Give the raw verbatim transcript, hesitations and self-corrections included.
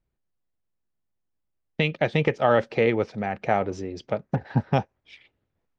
think I think it's R F K with the mad cow disease, but